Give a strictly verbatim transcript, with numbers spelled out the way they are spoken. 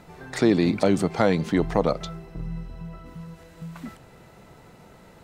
clearly overpaying for your product.